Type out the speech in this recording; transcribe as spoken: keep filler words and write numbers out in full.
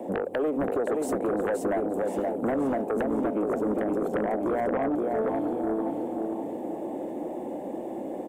Elég neki az oxigén vezlet, nem ment az ember az intenzív terápiában.